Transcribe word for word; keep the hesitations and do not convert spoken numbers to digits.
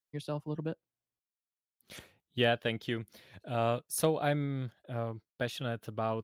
yourself a little bit? Yeah, thank you. Uh, so I'm uh, passionate about